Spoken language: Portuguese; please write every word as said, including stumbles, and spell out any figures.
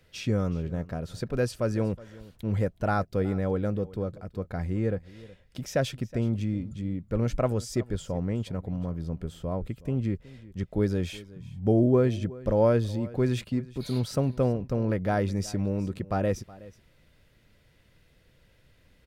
anos, né, cara? Se você pudesse fazer um, um retrato aí, né, olhando a tua, a tua carreira, o que, que você acha que tem de, de pelo menos para você pessoalmente, né, como uma visão pessoal, o que, que tem de, de coisas boas, de prós e coisas que putz, não são tão, tão legais nesse mundo que parece...